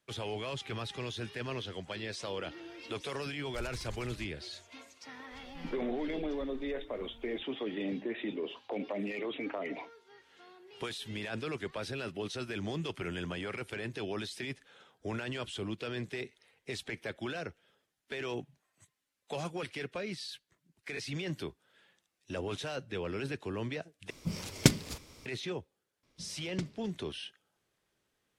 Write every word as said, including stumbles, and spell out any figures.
Los abogados que más conoce el tema nos acompaña a esta hora. Doctor Rodrigo Galarza, buenos días. Don Julio, muy buenos días para usted, sus oyentes y los compañeros en cabina. Pues mirando lo que pasa en las bolsas del mundo, pero en el mayor referente, Wall Street, un año absolutamente espectacular. Pero coja cualquier país, crecimiento. La Bolsa de Valores de Colombia creció cien puntos.